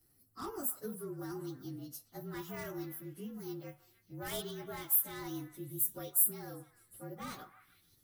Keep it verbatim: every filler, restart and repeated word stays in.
almost overwhelming image of my heroine from Dreamlander riding a black stallion through this white snow toward a battle.